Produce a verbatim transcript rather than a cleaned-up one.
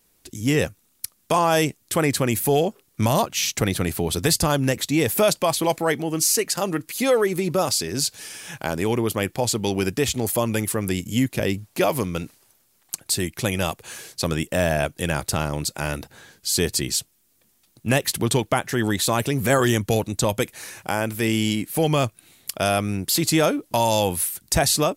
year. By twenty twenty-four, March twenty twenty-four, so this time next year, First Bus will operate more than six hundred pure E V buses, and the order was made possible with additional funding from the U K government to clean up some of the air in our towns and cities. Next, we'll talk battery recycling, very important topic, and the former um, C T O of Tesla